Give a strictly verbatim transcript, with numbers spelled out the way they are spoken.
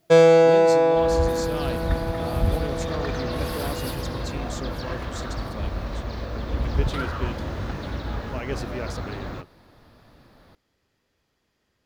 Wins and losses aside, uh, Morty, let's start with you. What are your thoughts on just the team so far through sixty-five games? The pitching has been, well, I guess if you ask somebody